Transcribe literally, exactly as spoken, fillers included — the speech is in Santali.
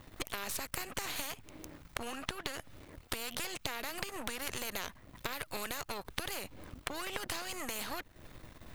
ᱟᱥᱟᱠᱟᱱ ᱛᱟᱦᱮᱸ ᱯᱩᱱ ᱴᱩᱰᱟᱹᱜ ᱯᱮᱜᱮᱞ ᱴᱟᱲᱟᱝ ᱨᱤᱧ ᱵᱮᱨᱮᱫ ᱞᱮᱱᱟ ᱟᱨ ᱚᱱᱟ ᱚᱠᱛᱚ ᱨᱮ ᱯᱳᱭᱞᱳ ᱫᱷᱟᱣᱤᱧ ᱱᱮᱦᱚᱨ